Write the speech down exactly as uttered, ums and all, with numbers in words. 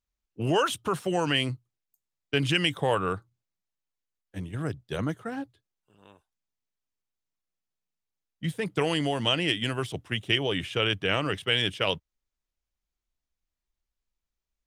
worse performing than Jimmy Carter, and you're a Democrat? Mm-hmm. You think throwing more money at universal pre-K while you shut it down or expanding the child